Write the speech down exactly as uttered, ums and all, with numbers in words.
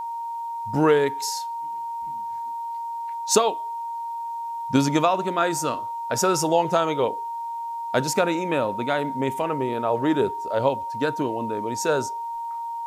bricks. So, there's a Gewaldige Maisa. I said this a long time ago. I just got an email. The guy made fun of me and I'll read it, I hope, to get to it one day. But he says,